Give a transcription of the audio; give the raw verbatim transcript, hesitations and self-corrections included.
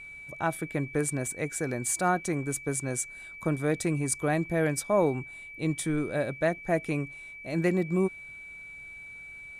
African business excellence, starting this business, converting his grandparents' home into a backpacking, and then it moved